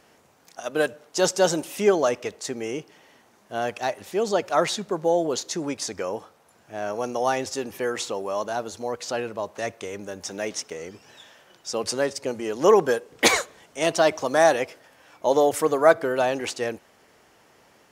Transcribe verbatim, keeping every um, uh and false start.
uh, but it just doesn't feel like it to me. Uh, it feels like our Super Bowl was two weeks ago uh, when the Lions didn't fare so well. I was more excited about that game than tonight's game. So tonight's going to be a little bit anticlimactic, although for the record, I understand